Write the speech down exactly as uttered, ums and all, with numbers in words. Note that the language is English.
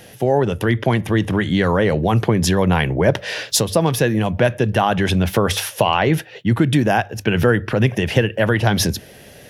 four with a three point three three E R A, a one point oh nine whip. So some have said, you know, bet the Dodgers in the first five. You could do that. It's been a very, I think they've hit it every time since